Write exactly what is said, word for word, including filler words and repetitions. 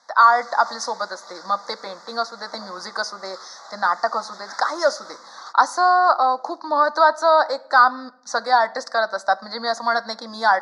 Art आपल्यासोबत असते, मग ते पेंटिंग असू दे, ते म्युझिक असू दे, ते नाटक असू दे, काही असू दे. असं खूप महत्त्वाचं एक काम सगळे आर्टिस्ट करत असतात. म्हणजे मी असं म्हणत नाही की मी आर्ट